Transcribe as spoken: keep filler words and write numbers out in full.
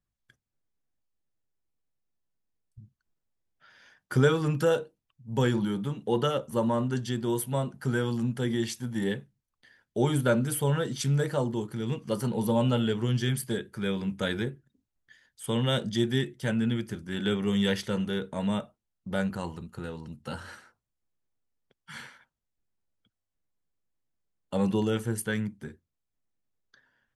Cleveland'a bayılıyordum. O da zamanında Cedi Osman Cleveland'a geçti diye. O yüzden de sonra içimde kaldı o Cleveland. Zaten o zamanlar LeBron James de Cleveland'daydı. Sonra Cedi kendini bitirdi. LeBron yaşlandı ama ben kaldım Cleveland'da. Anadolu Efes'ten gitti.